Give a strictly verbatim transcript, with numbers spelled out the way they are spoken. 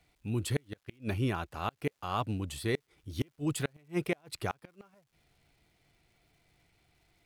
مجھے یقین نہیں آتا کہ آپ مجھ سے یہ پوچھ رہے ہیں کہ آج کیا کرنا ہے۔